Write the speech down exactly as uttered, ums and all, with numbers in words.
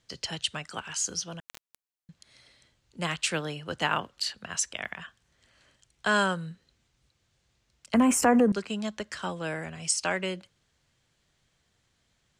to touch my glasses when I naturally without mascara. Um, and I started looking at the color, and I started